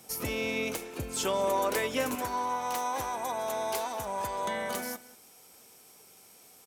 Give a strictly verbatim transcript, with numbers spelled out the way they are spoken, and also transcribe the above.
چاره ما